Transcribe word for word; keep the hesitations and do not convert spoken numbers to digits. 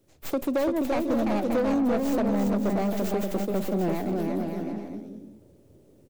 So today we're talking about dealing with someone with a narcissistic personality.